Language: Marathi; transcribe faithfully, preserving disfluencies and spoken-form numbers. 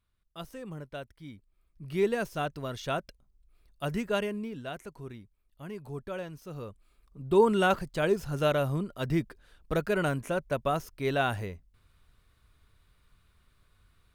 असे म्हणतात की, गेल्या सात वर्षात अधिकाऱ्यांनी लाचखोरी आणि घोटाळ्यांसह दोन लाख चाळीस हजाराहून अधिक प्रकरणांचा तपास केला आहे.